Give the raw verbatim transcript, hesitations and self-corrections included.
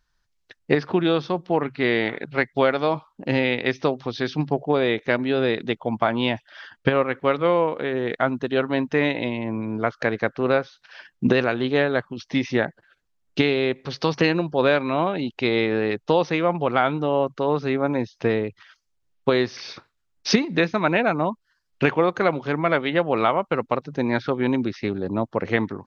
Es curioso porque recuerdo, eh, esto pues es un poco de cambio de, de compañía, pero recuerdo eh, anteriormente en las caricaturas de la Liga de la Justicia que pues todos tenían un poder, ¿no? Y que todos se iban volando, todos se iban, este, pues sí, de esa manera, ¿no? Recuerdo que la Mujer Maravilla volaba, pero aparte tenía su avión invisible, ¿no? Por ejemplo.